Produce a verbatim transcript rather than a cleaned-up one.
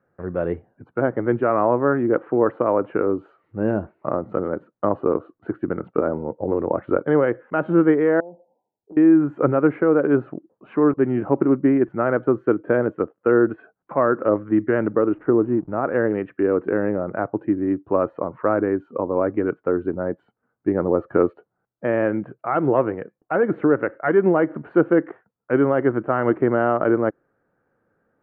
everybody. It's back. And then John Oliver, you got four solid shows. Yeah. On Sunday nights. Also sixty minutes, but I'm the only one who watches that. Anyway, Masters of the Air is another show that is shorter than you'd hope it would be. It's nine episodes instead of ten. It's the third part of the Band of Brothers trilogy, not airing on H B O. It's airing on Apple T V Plus on Fridays, although I get it Thursday nights, being on the West Coast. And I'm loving it. I think it's terrific. I didn't like The Pacific. I didn't like it at the time it came out. I didn't like